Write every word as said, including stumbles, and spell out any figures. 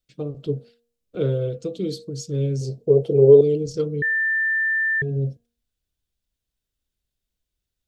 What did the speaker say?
de fato, é, tanto o Scorsese quanto o Nolan, eles realmente